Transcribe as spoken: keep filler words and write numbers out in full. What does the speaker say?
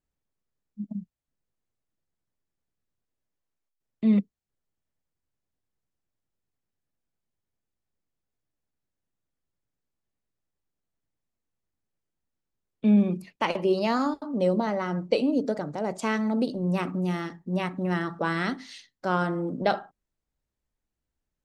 Ừ. Ừ, tại vì nhá, nếu mà làm tĩnh thì tôi cảm thấy là Trang nó bị nhạt nhòa nhạt nhòa quá, còn động